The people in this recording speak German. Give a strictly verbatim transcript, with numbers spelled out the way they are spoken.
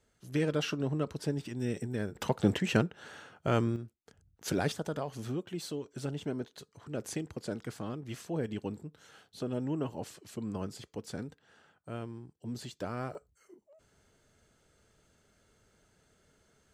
wäre das schon hundertprozentig in der, in der trockenen Tüchern. Ähm, vielleicht hat er da auch wirklich so, ist er nicht mehr mit hundertzehn Prozent gefahren, wie vorher die Runden, sondern nur noch auf fünfundneunzig Prozent, ähm, um sich da